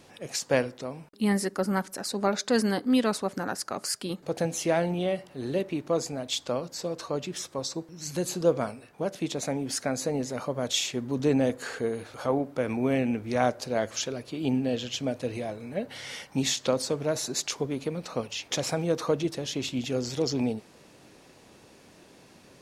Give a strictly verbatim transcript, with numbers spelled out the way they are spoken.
ekspertom. Językoznawca Suwalszczyzny Mirosław Nalaskowski. Potencjalnie lepiej poznać to, co odchodzi w sposób zdecydowany. Łatwiej czasami w skansenie zachować budynek, chałupę, młyn, wiatrak, wszelakie inne rzeczy materialne, niż to, co wraz z człowiekiem odchodzi. Czasami odchodzi też, jeśli idzie o zrozumienie.